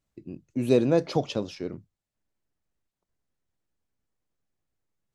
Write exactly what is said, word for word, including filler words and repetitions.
üzerine çok çalışıyorum.